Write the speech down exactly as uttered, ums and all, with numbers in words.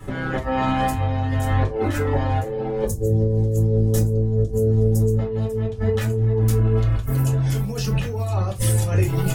Moi je bois, allez.